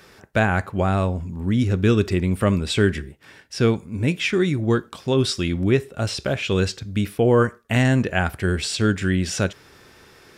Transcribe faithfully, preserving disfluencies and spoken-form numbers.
back while rehabilitating from the surgery. So make sure you work closely with a specialist before and after surgery such